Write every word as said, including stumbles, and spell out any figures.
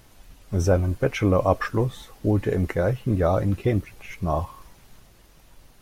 Seinen Bachelor-Abschluss holte er im gleichen Jahr in Cambridge nach.